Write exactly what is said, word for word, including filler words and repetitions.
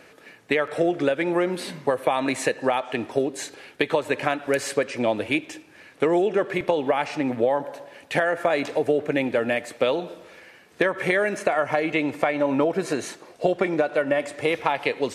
They are cold living rooms where families sit wrapped in coats because they can't risk switching on the heat. They're older people rationing warmth, terrified of opening their next bill. They're parents that are hiding final notices, hoping that their next pay packet will